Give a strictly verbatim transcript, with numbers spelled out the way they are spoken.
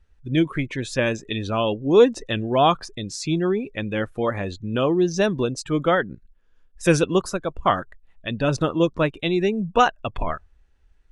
The new creature says it is all woods and rocks and scenery and therefore has no resemblance to a garden. It says it looks like a park and does not look like anything but a park.